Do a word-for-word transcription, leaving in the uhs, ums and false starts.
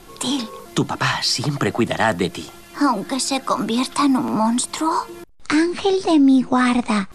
Till. Tu papá siempre cuidará de ti. ¿Aunque se convierta en un monstruo? Ángel de mi guarda,